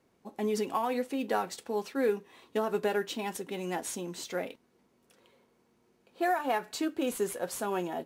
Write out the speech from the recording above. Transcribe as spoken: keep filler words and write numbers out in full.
and using all your feed dogs to pull through, you'll have a better chance of getting that seam straight. Here I have two pieces of sewing edge.